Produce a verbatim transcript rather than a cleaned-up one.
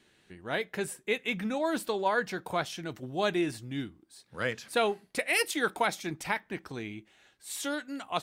right? Because it ignores the larger question of what is news. Right. So to answer your question technically, certain